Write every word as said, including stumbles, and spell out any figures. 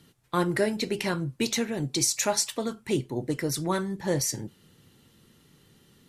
I'm going to become bitter and distrustful of people because one person.